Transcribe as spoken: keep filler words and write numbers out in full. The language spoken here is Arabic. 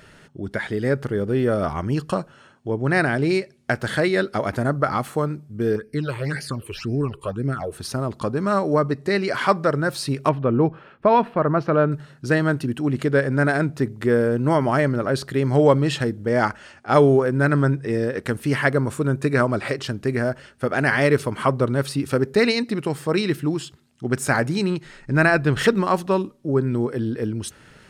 وتحليلات رياضية عميقة، وبناء عليه أتخيل أو أتنبأ عفوا بإيه اللي هيحصل في الشهور القادمة أو في السنة القادمة، وبالتالي أحضر نفسي أفضل له. فوفر مثلا زي ما أنت بتقولي كده إن أنا أنتج نوع معين من الآيس كريم هو مش هيتباع، أو إن أنا من كان في حاجة المفروض أنتجها وما لحقتش أنتجها، فبقى أنا عارف ومحضر نفسي. فبالتالي أنت بتوفري لي فلوس وبتساعديني إن أنا أقدم خدمة أفضل، وإنه المست...